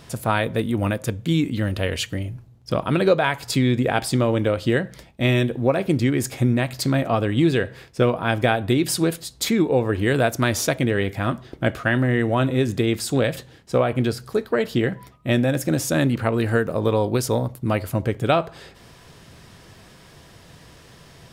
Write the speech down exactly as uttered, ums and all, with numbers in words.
specify that you want it to be your entire screen. So I'm gonna go back to the AppSumo window here, and what I can do is connect to my other user. So I've got Dave Swift two over here. That's my secondary account. My primary one is Dave Swift. So I can just click right here, and then it's gonna send, you probably heard a little whistle, the microphone picked it up.